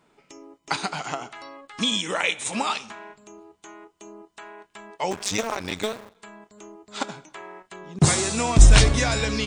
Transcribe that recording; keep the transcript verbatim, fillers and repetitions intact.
Me ride for mine. Out here, nigga. You know, you know, instead of girl, them